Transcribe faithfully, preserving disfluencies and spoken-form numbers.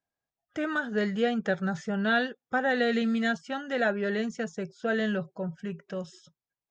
Temas del Día Internacional para la Eliminación de la Violencia Sexual en los Conflictos.